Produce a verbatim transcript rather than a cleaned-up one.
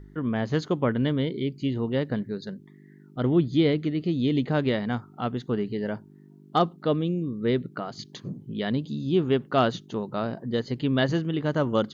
फिर मैसेज को पढ़ने में एक चीज़ हो गया है कन्फ्यूज़न, और वो ये है कि देखिए ये लिखा गया है ना, आप इसको देखिए ज़रा, अपकमिंग वेबकास्ट, यानी कि ये वेबकास्ट जो होगा, जैसे कि मैसेज में लिखा था वर्चुअल